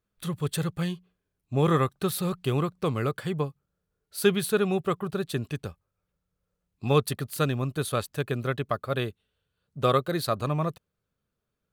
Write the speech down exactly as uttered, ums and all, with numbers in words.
ଅସ୍ତ୍ରୋପଚାର ପାଇଁ ମୋର ରକ୍ତ ସହ କେଉଁ ରକ୍ତ ମେଳ ଖାଇବ, ସେ ବିଷୟରେ ମୁଁ ପ୍ରକୃତରେ ଚିନ୍ତିତ। ମୋ ଚିକିତ୍ସା ନିମନ୍ତେ ସ୍ୱାସ୍ଥ୍ୟ କେନ୍ଦ୍ରଟି ପାଖରେ ଦରକାରୀ ସାଧନମାନ